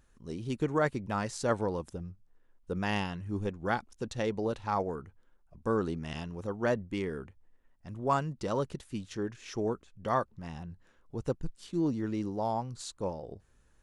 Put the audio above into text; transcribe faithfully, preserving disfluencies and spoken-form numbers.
He could recognize several of them. The man who had rapped the table at Howard, a burly man with a red beard, and one delicate-featured, short, dark man with a peculiarly long skull.